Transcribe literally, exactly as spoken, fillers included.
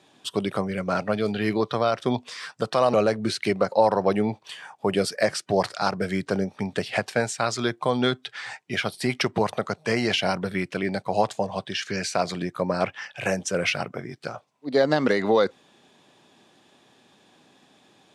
amire már nagyon régóta vártunk, de talán a legbüszkébbek arra vagyunk, hogy az export árbevételünk mintegy hetven százalékkal nőtt, és a cégcsoportnak a teljes árbevételének a hatvanhat egész öt százaléka már rendszeres árbevétel. Ugye nemrég volt